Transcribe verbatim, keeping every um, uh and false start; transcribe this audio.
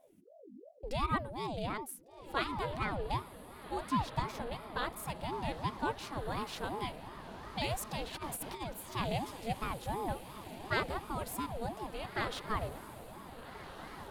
ড্যারন Williams final রাউন্ডে পঁচিশ দশমিক পাঁচ সেকেন্ডের রেকর্ড সময়ের সঙ্গে প্লেস্টেশন স্কিলস চ্যালেঞ্জ জেতার জন্য বাধা কোর্সের মধ্যে দিয়ে পাশ করেন।